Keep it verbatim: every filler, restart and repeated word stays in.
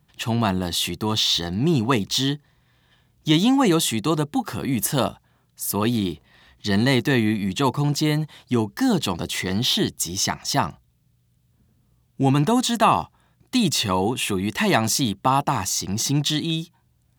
充满了许多神秘未知。也因为有许多的不可预测，所以人类对于宇宙空间有各种的诠释及想象。我们都知道，地球属于太阳系八大行星之一，